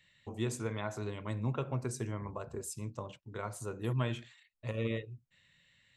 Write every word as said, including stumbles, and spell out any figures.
ouvi essas ameaças da minha mãe, nunca aconteceu de minha mãe bater assim, então, tipo, graças a Deus, mas é,